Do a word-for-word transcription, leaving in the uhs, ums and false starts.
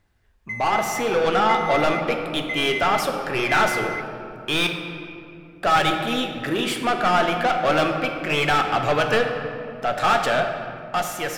Barcelona Olympic इत्येतासु क्रीडासु एकारिकी ग्रीष्मकालिक Olympic क्रीडा अभवत्, तथा च अस्य